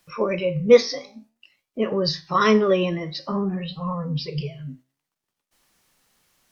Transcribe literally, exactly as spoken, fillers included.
reported missing, it was finally in its owner's arms again.